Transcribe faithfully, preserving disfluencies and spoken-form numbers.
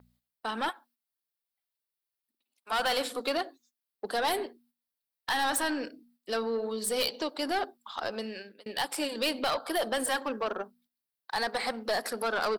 فاهمه؟ بقعد الف وكده. وكمان انا مثلا لو زهقت وكده خ- من من اكل البيت بقى وكده بنزل اكل بره. انا بحب اكل بره قوي